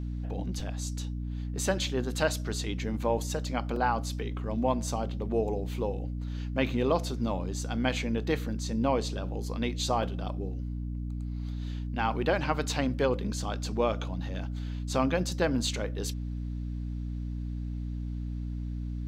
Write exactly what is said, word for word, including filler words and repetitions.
airborne test. Essentially, the test procedure involves setting up a loudspeaker on one side of the wall or floor, making a lot of noise and measuring the difference in noise levels on each side of that wall. Now, we don't have a tame building site to work on here, so I'm going to demonstrate this